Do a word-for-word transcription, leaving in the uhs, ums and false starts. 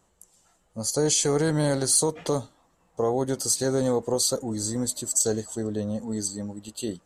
В настоящее время Лесото проводит исследование вопроса уязвимости в целях выявления уязвимых детей.